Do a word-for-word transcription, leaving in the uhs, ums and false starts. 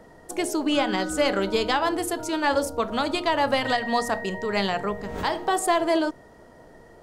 que subían al cerro llegaban decepcionados por no llegar a ver la hermosa pintura en la roca. Al pasar de los